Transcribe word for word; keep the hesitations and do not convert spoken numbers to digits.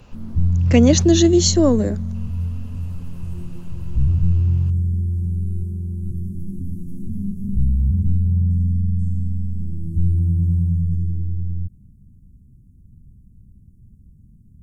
Конечно же, веселые.